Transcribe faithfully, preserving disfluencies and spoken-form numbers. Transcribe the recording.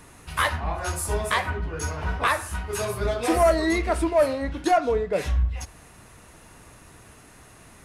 Semua ini, semua ini, dia mau ini guys.